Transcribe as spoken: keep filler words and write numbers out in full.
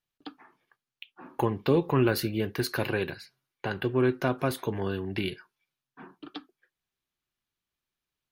Contó con las siguientes carreras, tanto por etapas como de un día.